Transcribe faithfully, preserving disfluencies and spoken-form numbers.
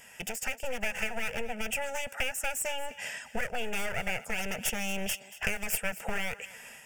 Just talking about how we're individually processing what we know about climate change, how this report